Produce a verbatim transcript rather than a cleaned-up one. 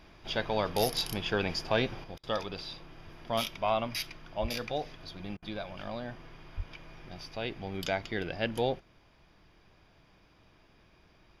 check all our bolts, make sure everything's tight. We'll start with this front bottom alternator bolt because we didn't do that one earlier. That's tight. We'll move back here to the head bolt.